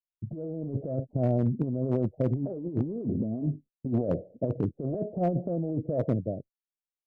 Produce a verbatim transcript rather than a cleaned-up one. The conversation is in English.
dealing at that time, in other words, had he, oh, years, man. He was. Okay, so what time frame are we talking about?